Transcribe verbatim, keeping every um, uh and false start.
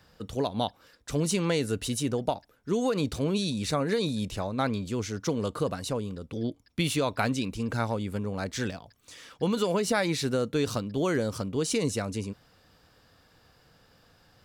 土老帽，重庆妹子脾气都爆。如果你同意以上任意一条，那你就是中了刻板效应的毒，必须要赶紧听开号一分钟来治疗。我们总会下意识的对很多人、很多现象进行